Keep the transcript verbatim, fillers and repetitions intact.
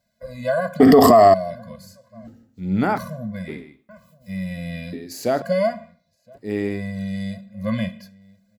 ירק לתוך הכוס. נחו בסקה ומת.